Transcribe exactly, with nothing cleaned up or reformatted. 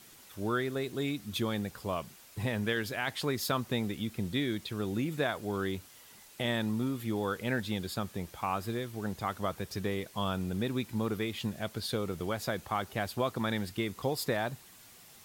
worry lately, join the club. And there's actually something that you can do to relieve that worry and move your energy into something positive. We're going to talk about that today on the Midweek Motivation episode of the Westside Podcast. Welcome. My name is Gabe Kolstad.